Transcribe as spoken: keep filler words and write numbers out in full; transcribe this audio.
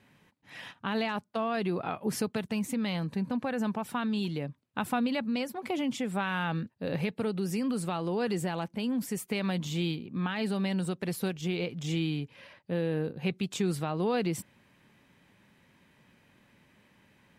aleatório o seu pertencimento. Então, por exemplo, a família. A família, mesmo que a gente vá uh, reproduzindo os valores, ela tem um sistema de mais ou menos opressor de, de uh, repetir os valores.